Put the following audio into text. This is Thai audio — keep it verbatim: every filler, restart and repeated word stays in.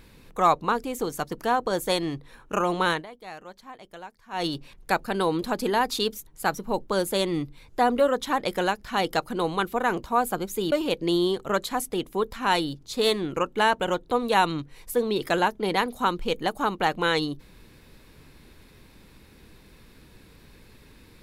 กรอบมากที่สุด สามสิบเก้าเปอร์เซ็นต์ รองมาได้แก่รสชาติเอกลักษณ์ไทยกับขนมทอร์ติลล่าชิพส์ สามสิบหกเปอร์เซ็นต์ ตามด้วยรสชาติเอกลักษณ์ไทยกับขนมมันฝรั่งทอด สามสิบสี่ ด้วยเหตุนี้รสชาติสตรีทฟู้ดไทยเช่นรสลาบและรสต้มยำซึ่งมีเอกลักษณ์ในด้านความเผ็ดและความแปลกใหม่